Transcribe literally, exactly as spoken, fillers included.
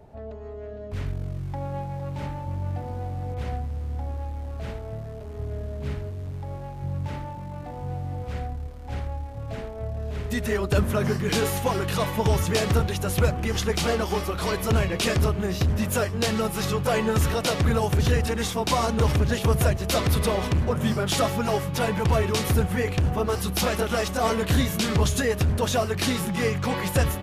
Die D und M-Flagge gehisst, volle Kraft voraus, wir entern dich. Das Rap-Game schlägt Wellen nach unser Kreuz, nein, er kentert nicht. Die Zeiten ändern sich und deine ist grad abgelaufen. Ich rede nicht vor Bahn, doch für dich wird Zeit jetzt abzutauchen. Und wie beim Staffellaufen teilen wir beide uns den Weg, weil man zu zweit halt leichter alle Krisen übersteht. Durch alle Krisen geht, guck ich setz